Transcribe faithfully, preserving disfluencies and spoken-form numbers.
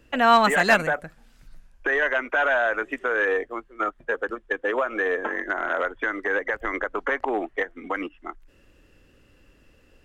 No vamos a hablar cantar, de esto. Te iba a cantar al osito de, ¿cómo se llama? Osito de peluche de Taiwán, de, de la versión que, que hace con Catupecu, que es buenísima.